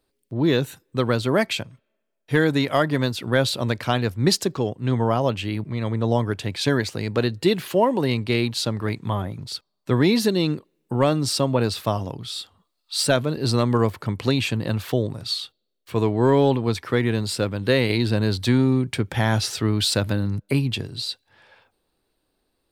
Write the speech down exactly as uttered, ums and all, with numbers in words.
with the resurrection. Here the arguments rest on the kind of mystical numerology you know, we no longer take seriously, but it did formerly engage some great minds. The reasoning runs somewhat as follows. Seven is the number of completion and fullness. For the world was created in seven days and is due to pass through seven ages.